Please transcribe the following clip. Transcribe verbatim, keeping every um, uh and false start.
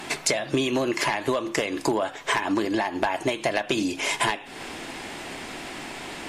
จะมีมูลค่ารวมเกินกว่า ห้าหมื่น ล้านบาทในแต่ละปีหาก